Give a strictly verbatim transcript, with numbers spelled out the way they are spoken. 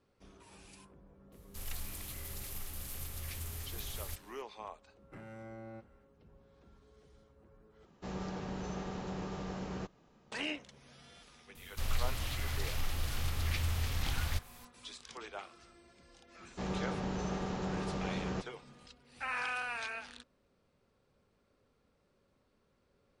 Just shot real hard. When you heard a crunch, you're there. Just pull it out. Be careful. It's my hand too.